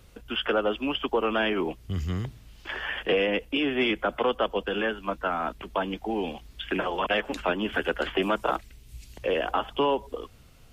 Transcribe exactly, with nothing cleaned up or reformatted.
τους κραδασμούς του κοροναϊού. Mm-hmm. Ε, ήδη τα πρώτα αποτελέσματα του πανικού στην αγορά έχουν φανεί στα καταστήματα. Ε, αυτό